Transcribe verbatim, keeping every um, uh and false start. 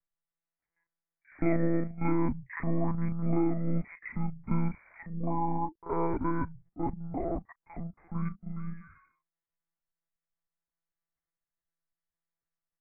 So the joining levels to this were added, but not completely.